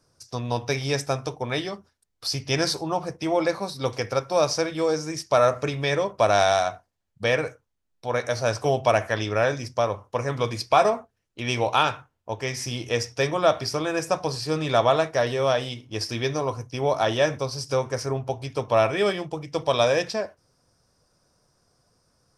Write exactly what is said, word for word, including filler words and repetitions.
no, no te guíes tanto con ello. Si tienes un objetivo lejos, lo que trato de hacer yo es disparar primero para ver, por, o sea, es como para calibrar el disparo. Por ejemplo, disparo y digo, ah, ok, si es- tengo la pistola en esta posición y la bala cayó ahí y estoy viendo el objetivo allá, entonces tengo que hacer un poquito para arriba y un poquito para la derecha.